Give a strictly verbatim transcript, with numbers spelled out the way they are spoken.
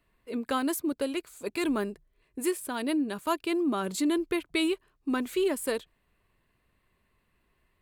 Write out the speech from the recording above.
امکانس متعلق فکر مند ز سانین نفع کین مارجینن پیٹھ پیٚیہ منفی اثر۔